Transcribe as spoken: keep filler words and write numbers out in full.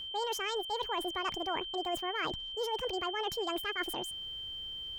Rain or shine, his favorite horse is brought up to the door, and he goes for a ride, usually accompanied by one or two young staff officers.